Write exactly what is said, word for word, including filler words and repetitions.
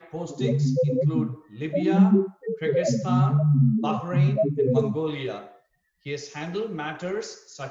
postings include Libya, Kyrgyzstan, Bahrain, and Mongolia. He has handled matters such